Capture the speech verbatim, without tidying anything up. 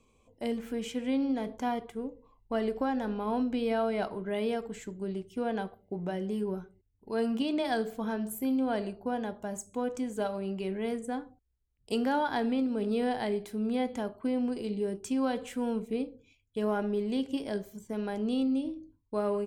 elfu ishirini na tatu walikuwa na maombi yao ya uraia kushughulikiwa na kukubaliwa. Wengine elfu hamsini walikuwa na pasipoti za Uingereza. Ingawa Amin mwenyewe alitumia takwimu iliyotiwa chumvi ya wamiliki elfu themanini wa